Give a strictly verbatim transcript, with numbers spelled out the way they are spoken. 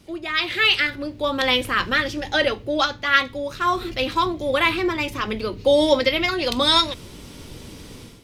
กูย้ายให้อะมึงกลัวแมลงสาบมากเลยใช่ไหมเออเดี๋ยวกูเอาจานกูเข้าไปห้องกูก็ได้ให้แมลงสาบมันอยู่กับกูมันจะได้ไม่ต้องอยู่กับมึง